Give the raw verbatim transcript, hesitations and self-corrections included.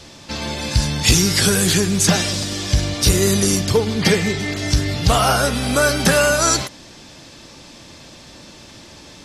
一个人在夜里碰杯，慢慢的